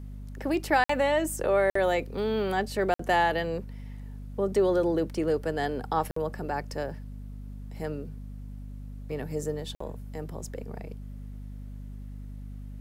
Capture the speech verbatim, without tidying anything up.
could we try this? Or like, mm, not sure about that. And we'll do a little loop-de-loop, and then often we'll come back to him, you know, his initial impulse being right.